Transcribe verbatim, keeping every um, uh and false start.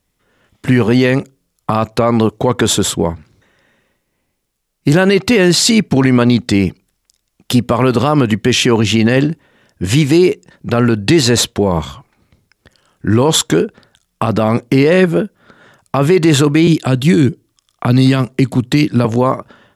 Plus rien à attendre quoi que ce soit. Il en était ainsi pour l'humanité, qui, par le drame du péché originel, vivait dans le désespoir. Lorsque Adam et Ève avaient désobéi à Dieu en ayant écouté la voix